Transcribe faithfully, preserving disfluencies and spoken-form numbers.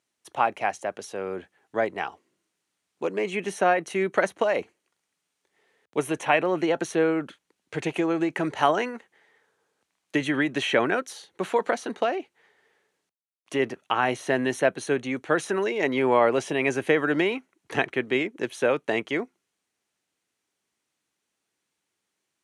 this podcast episode right now. What made you decide to press play? Was the title of the episode particularly compelling? Did you read the show notes before pressing play? Did I send this episode to you personally and you are listening as a favor to me? That could be. If so, thank you.